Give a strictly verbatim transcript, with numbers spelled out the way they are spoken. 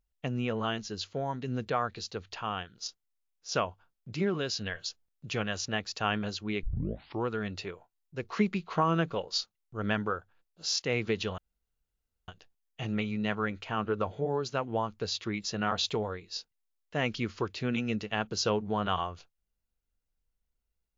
and the alliances formed in the darkest of times. So, dear listeners, join us next time as we go further into the creepy chronicles. Remember, stay vigilant, and may you never encounter the horrors that walk the streets in our stories. Thank you for tuning into episode one of